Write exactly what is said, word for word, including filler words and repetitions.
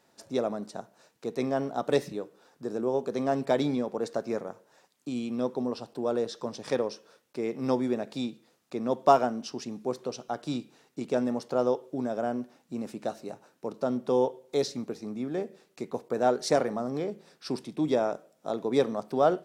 Castilla-La Mancha, que tengan aprecio, desde luego que tengan cariño por esta tierra, y no como los actuales consejeros que no viven aquí, que no pagan sus impuestos aquí y que han demostrado una gran ineficacia. Por tanto, es imprescindible que Cospedal se arremangue, sustituya al gobierno actual